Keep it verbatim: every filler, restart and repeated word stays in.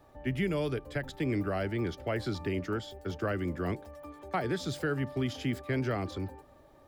Did you know that texting and driving is twice as dangerous as driving drunk? Hi, this is Fairview Police Chief Ken Johnson.